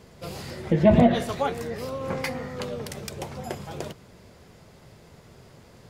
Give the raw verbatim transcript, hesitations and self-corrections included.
Dapat